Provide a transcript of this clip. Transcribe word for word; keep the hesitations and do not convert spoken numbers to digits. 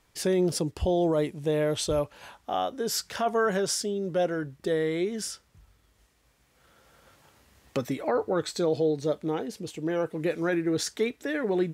Seeing some pull right there. So uh, this cover has seen better days. But the artwork still holds up nice. Mister Miracle getting ready to escape there. Will he